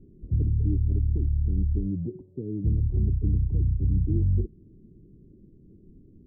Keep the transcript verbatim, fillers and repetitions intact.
Do it for the taste. Same thing you didn't say when I come up in the place. So we do it for the